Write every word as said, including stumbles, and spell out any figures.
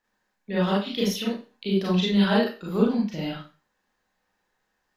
Leur application est en général volontaire.